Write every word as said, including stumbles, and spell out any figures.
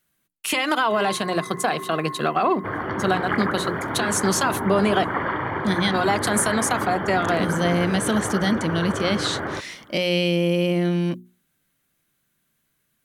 כן ראו עליי שאני לחוצה, אפשר להגיד שלא ראו, אז אולי נתנו פשוט צ'אנס נוסף, בואו נראה. מעניין. ואולי הצ'אנס הנוסף היה יותר... זה מסר לסטודנטים, לא להתייאש.